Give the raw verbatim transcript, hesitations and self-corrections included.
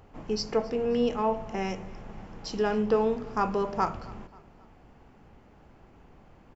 is dropping me off at Jelutung Harbour Park.